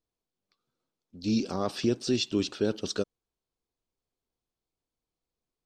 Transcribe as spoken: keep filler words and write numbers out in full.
Die A vierzig durchquert das ganze